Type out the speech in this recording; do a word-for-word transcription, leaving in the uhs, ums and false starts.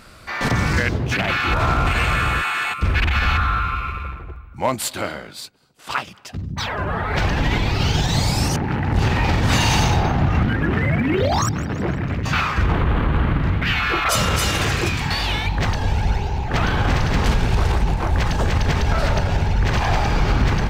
Jaguar. Monsters, fight!